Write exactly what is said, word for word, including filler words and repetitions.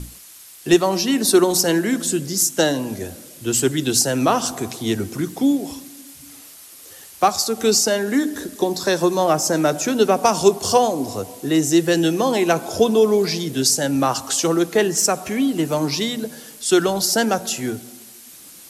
L'évangile selon saint Luc se distingue de celui de saint Marc, qui est le plus court, parce que saint Luc, contrairement à saint Matthieu, ne va pas reprendre les événements et la chronologie de saint Marc, sur lequel s'appuie l'évangile selon saint Matthieu.